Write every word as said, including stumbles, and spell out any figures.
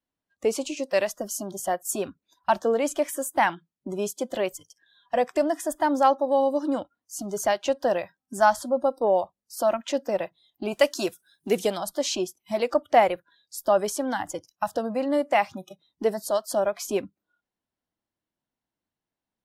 тисяча чотириста вісімдесят сім, артилерійських систем – двісті тридцять, реактивних систем залпового вогню – сімдесят чотири, засоби ППО – сорок чотири, літаків – дев'яносто шість, гелікоптерів – сто вісімнадцять, автомобільної техніки – дев'ятсот сорок сім.